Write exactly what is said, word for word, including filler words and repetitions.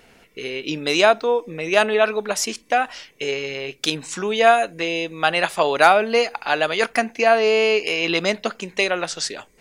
eh, inmediato, mediano y largo placista eh, que influya de manera favorable a la mayor cantidad de eh, elementos que integran la sociedad.